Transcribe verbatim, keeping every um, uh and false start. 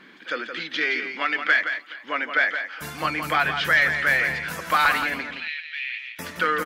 Tell the D J, run it back, run it back. Money by the trash bags, a body in the third.